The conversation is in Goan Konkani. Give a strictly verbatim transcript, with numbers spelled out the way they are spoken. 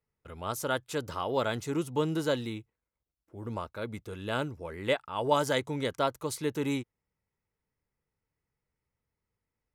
फार्मास रातच्या धा वरांचेरूच बंद जाल्ली, पूण म्हाका भितरल्यान व्हडले आवाज आयकूंक येतात कसले तरी.